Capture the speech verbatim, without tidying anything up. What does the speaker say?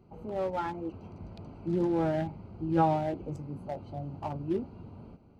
I feel like your yard is a reflection of you.